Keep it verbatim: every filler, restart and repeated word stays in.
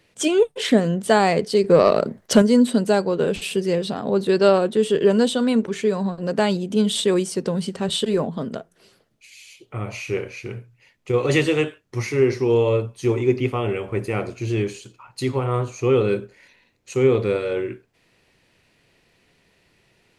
精神在这个曾经存在过的世界上，我觉得就是人的生命不是永恒的，但一定是有一些东西它是永恒的。啊，是是，就而且这个不是说只有一个地方的人会这样子，就是是几乎上所有的所有的